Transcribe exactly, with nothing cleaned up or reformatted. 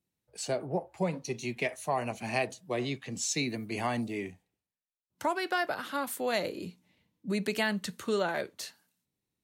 So at what point did you get far enough ahead where you can see them behind you? Probably by about halfway, we began to pull out.